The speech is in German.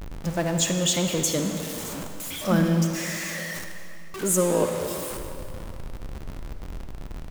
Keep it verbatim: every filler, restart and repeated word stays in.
Das war ganz schöne Schenkelchen. Und so